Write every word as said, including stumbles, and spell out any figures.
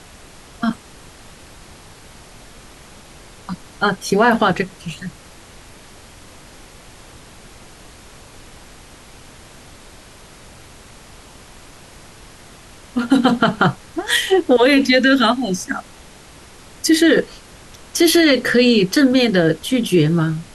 啊啊！题外话，这个只是我也觉得好好笑，就是就是可以正面的拒绝吗？